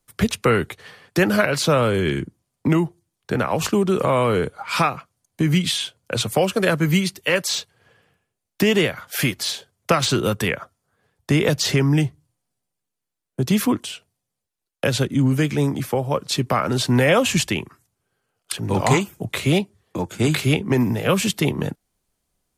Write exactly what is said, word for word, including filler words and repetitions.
Pittsburgh, den har altså øh, nu, den er afsluttet og øh, har bevis, altså forskerne der har bevist, at det der fedt, der sidder der, det er temmelig værdifuldt. Altså i udviklingen i forhold til barnets nervesystem. Så, okay. okay. Okay. Okay, men nervesystemet,